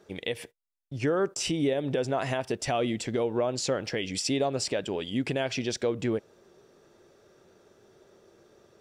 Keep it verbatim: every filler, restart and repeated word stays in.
If your T M does not have to tell you to go run certain trades, you see it on the schedule, you can actually just go do it.